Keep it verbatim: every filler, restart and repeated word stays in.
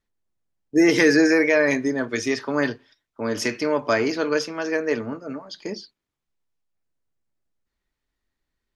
Sí, eso es cerca de Argentina, pues sí, es como el, como el séptimo país o algo así más grande del mundo, ¿no? ¿Es que es?